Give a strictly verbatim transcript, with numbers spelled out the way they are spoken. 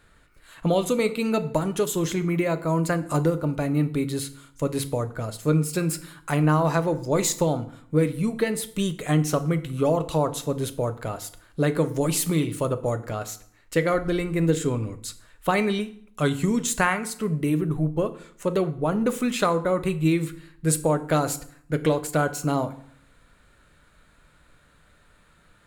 I'm also making a bunch of social media accounts and other companion pages for this podcast. For instance, I now have a voice form where you can speak and submit your thoughts for this podcast, like a voicemail for the podcast. Check out the link in the show notes. Finally, a huge thanks to David Hooper for the wonderful shout out he gave this podcast, The Clock Starts Now.